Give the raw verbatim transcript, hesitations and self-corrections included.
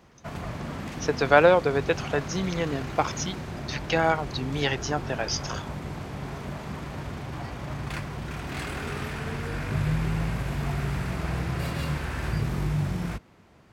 Cette valeur devait être la dix millionième partie du quart du méridien terrestre.